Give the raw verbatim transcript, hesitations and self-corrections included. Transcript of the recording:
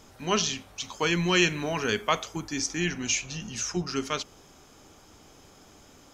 moi j'y croyais moyennement, j'avais pas trop testé, je me suis dit il faut que je fasse